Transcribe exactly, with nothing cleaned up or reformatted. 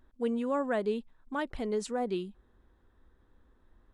When you are ready, my pen is ready.